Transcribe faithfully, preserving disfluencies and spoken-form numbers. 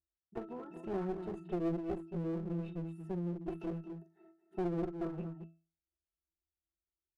The world's largest religious denomination, Sunni Islam, followed by